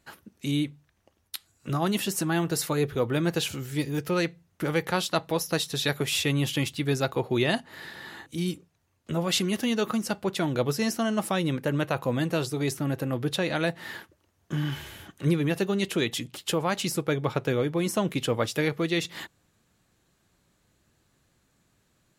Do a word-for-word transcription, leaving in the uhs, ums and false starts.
I no oni wszyscy mają te swoje problemy, też w, tutaj prawie każda postać też jakoś się nieszczęśliwie zakochuje i no właśnie mnie to nie do końca pociąga, bo z jednej strony no fajnie, ten metakomentarz, z drugiej strony ten obyczaj, ale nie wiem, ja tego nie czuję. Ci kiczowaci superbohaterowie, bo oni są kiczowaci, tak jak powiedziałeś,